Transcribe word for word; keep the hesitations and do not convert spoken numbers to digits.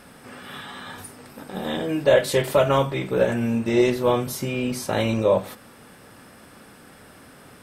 And that's it for now, people, and this is Vamsi signing off.